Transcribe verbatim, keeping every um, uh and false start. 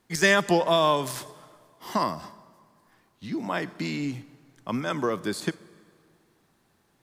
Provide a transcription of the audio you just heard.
example of, huh, you might be a member of this hip